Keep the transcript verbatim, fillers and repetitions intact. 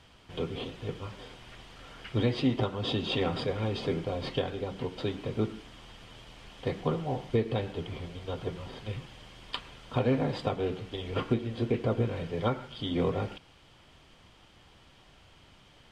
とる日で、まあ、嬉しい楽しい幸せ愛してる大好きありがとうついてるってこれもベータイという日みんな出ますね。カレーライス食べるときに福神漬け食べないでラッキーよラッキー